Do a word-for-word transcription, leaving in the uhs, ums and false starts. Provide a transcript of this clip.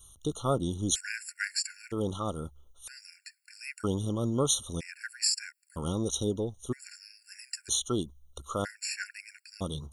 Dick Hardy, whose wrath waxed hotter and hotter, followed, belaboring him unmercifully at every step, around the table, through the hall, and into the street, the crowd shouting and applauding.